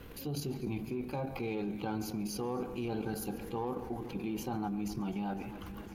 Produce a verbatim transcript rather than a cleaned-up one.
Esto significa que el transmisor y el receptor utilizan la misma llave.